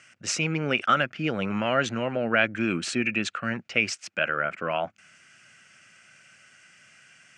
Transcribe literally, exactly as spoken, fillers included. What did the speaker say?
The seemingly unappealing Mars Normal Ragu suited his current tastes better, after all.